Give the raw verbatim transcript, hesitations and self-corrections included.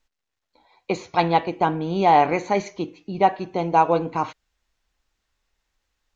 Ezpainak eta mihia erre zaizkit irakiten dagoen kafea.